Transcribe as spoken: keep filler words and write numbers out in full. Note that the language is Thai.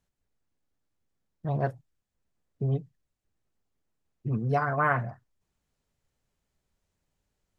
แม่งก็ทีนี้อืมยากมากอ่ะ